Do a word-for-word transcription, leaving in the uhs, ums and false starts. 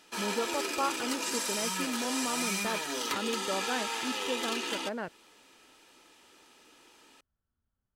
म्हजो पप्पा आनी सुकण्याची मम्मा म्हणटात आमी दोगांय इश्ट जावंक शकनात.